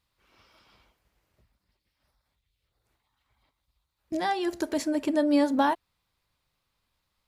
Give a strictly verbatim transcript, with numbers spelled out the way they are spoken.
Não, e eu tô pensando aqui nas minhas barras.